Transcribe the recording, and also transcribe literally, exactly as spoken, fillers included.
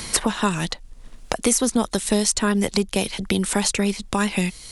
were hard, but this was not the first time that Lydgate had been frustrated by her.